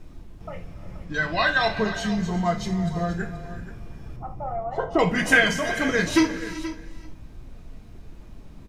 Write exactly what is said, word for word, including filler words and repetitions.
Yeah, why y'all put cheese on my cheeseburger? I'm sorry, what? Shut your bitch ass up. I'm coming in and shoot.